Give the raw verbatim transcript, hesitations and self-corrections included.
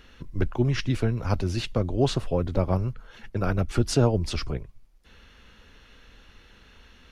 mit Gummistiefeln hatte sichtbar große Freude daran, in einer Pfütze herumzuspringen.